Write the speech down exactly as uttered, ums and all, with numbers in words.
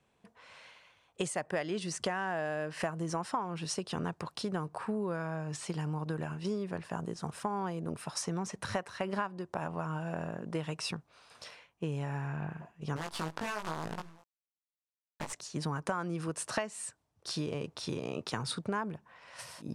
Et ça peut aller jusqu'à euh, faire des enfants. Je sais qu'il y en a pour qui, d'un coup, euh, c'est l'amour de leur vie, ils veulent faire des enfants, et donc forcément, c'est très très grave de ne pas avoir euh, d'érection. Et il euh, y en a qui ont peur euh, parce qu'ils ont atteint un niveau de stress qui est, qui est, qui est insoutenable.